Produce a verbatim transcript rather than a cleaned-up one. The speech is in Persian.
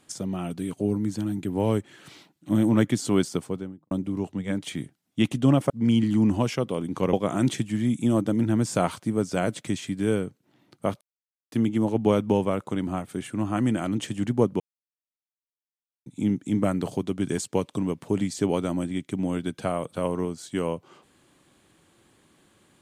مثلا مردای قور میزنن که وای اونایی که سوء استفاده میکنن دروغ میگن چی؟ یکی دو نفر میلیون ها شاد این کارو. واقعا چجوری این آدم این همه سختی و زجر کشیده، وقتی میگیم آقا باید باور کنیم حرفشونو، همین الان چجوری باید با این این بنده خدا بیاد اثبات کنه به پلیس و آدمای دیگه که مورد تعارض یا